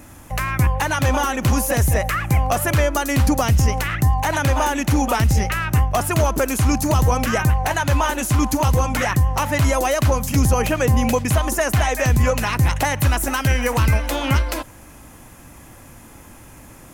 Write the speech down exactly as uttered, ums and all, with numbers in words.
And I'm a man who pusses it. Or say me man in two banchi. And I'm a man in two banchi. Or say one penny slew to Agombia. And I'm a man who slew to Agombia. I feel you why you confused or show me Nimbo. Some says type and Biom Naka. Head and a cinnamon.